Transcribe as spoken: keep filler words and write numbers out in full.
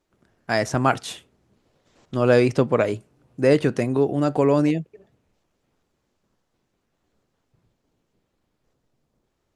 A esa March. No la he visto por ahí. De hecho, tengo una colonia.